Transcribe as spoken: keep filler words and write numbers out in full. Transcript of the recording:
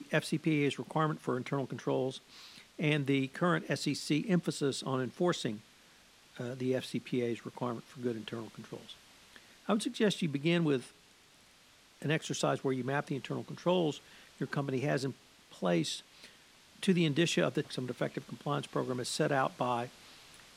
F C P A's requirement for internal controls and the current S E C emphasis on enforcing uh, the F C P A's requirement for good internal controls. I would suggest you begin with an exercise where you map the internal controls your company has in place to the indicia of the some effective compliance program as set out by